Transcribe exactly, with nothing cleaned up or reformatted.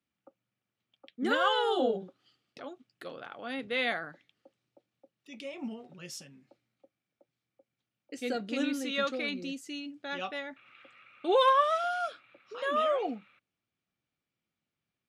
No! no! Don't go that way. There. The game won't listen. It's can, can you see okay, you. D C, back yep. there? Whoa! Hi, no! Mary.